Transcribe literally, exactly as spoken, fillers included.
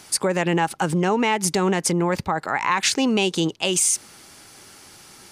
score that enough, of Nomad's Donuts in North Park are actually making a